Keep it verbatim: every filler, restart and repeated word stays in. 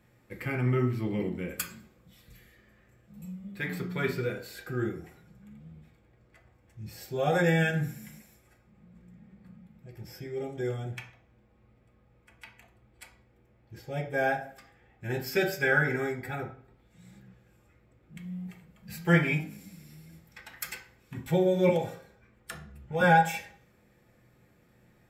It kind of moves a little bit. Takes the place of that screw. You slot it in. I can see what I'm doing. Just like that. And it sits there, you know, you can kind of springy. You pull a little latch